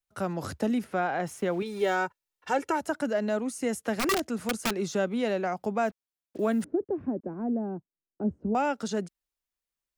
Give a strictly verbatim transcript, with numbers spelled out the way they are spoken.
مختلفة آسيوية. هل تعتقد أن روسيا استغلت الفرصة الإيجابية للعقوبات وانفتحت على أسواق جديدة